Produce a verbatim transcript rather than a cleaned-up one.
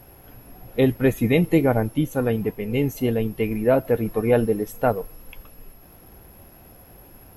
El Presidente garantiza la independencia y la integridad territorial del Estado.